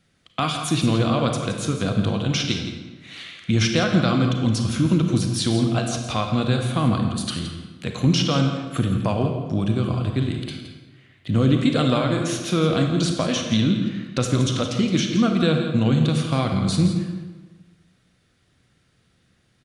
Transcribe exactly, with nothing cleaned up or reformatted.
achtzig neue Arbeitsplätze werden dort entstehen. Wir stärken damit unsere führende Position als Partner der Pharmaindustrie. Der Grundstein für den Bau wurde gerade gelegt. Die neue Lipidanlage ist ein gutes Beispiel, dass wir uns strategisch immer wieder neu hinterfragen müssen,